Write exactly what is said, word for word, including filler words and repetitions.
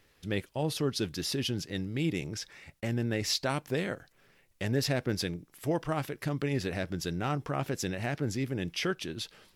make all sorts of decisions in meetings, and then they stop there. And this happens in for-profit companies, it happens in nonprofits, and it happens even in churches